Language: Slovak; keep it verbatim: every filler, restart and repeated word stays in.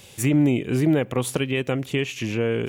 Zimný, zimné prostredie je tam tiež, čiže